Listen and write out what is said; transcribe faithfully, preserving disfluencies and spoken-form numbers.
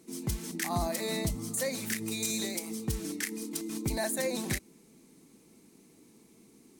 Ae, seifikile. Ina saying